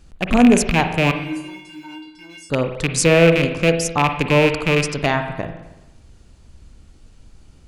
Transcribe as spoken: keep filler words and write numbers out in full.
Upon this platform, go to observe an eclipse off the Gold Coast of Africa.